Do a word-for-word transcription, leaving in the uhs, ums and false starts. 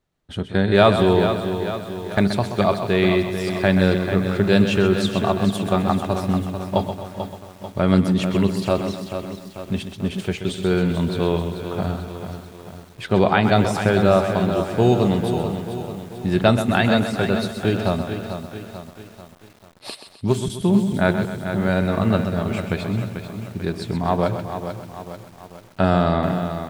Okay, ja, so keine Software-Updates, keine Credentials von Admin-Zugang anpassen, auch weil man sie nicht benutzt hat, nicht, nicht verschlüsseln und so. Ich glaube, Eingangsfelder von so Foren und so, diese ganzen Eingangsfelder zu filtern. Wusstest du? Ja, können wir in einem anderen Thema besprechen, geht jetzt hier um Arbeit. Äh,